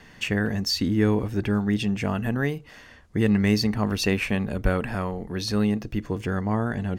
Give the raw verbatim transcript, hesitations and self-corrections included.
Chair and C E O of the Durham Region, John Henry. We had an amazing conversation about how resilient the people of Durham are and how